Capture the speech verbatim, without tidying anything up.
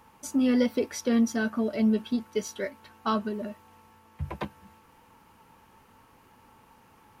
This Neolithic stone circle in the Peak District are below.